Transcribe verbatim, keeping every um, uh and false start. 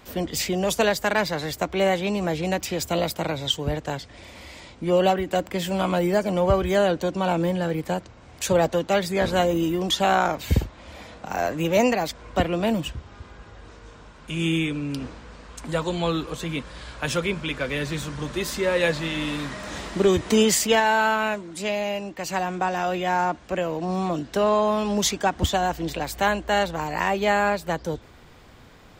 Si no està a les terrasses, està ple de gent, imagina't si estan les terrasses obertes. Jo la veritat que és una medida que no ho veuria del tot malament, la veritat. Sobretot els dies de dilluns a, a divendres, per lo menys. I hi ha com molt... O sigui, això què implica? Que hi hagi brutícia, hi hagi... Brutícia, gent que se l'en va la olla, però un muntó, música posada fins les tantes, baralles, de tot.